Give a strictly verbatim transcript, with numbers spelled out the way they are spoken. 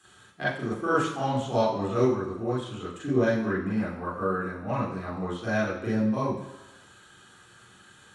After the first onslaught was over, the voices of two angry men were heard, and one of them was that of Ben Bowman.